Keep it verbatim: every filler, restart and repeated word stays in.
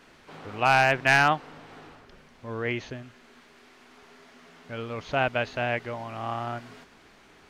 We're live now. We're racing. Got a little side by side going on.